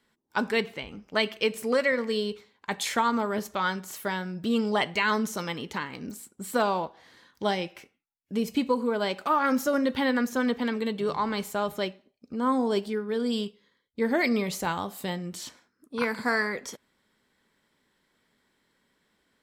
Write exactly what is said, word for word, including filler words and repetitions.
a good thing. Like, it's literally a trauma response from being let down so many times. So, like, these people who are like, oh, I'm so independent, I'm so independent, I'm going to do it all myself. Like, no, like, you're really, you're hurting yourself, and you're hurt.